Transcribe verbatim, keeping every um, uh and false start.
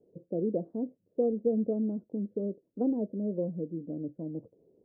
مستری به هشت سال زندان محکوم شد و نجمه واحدی دانش آموخت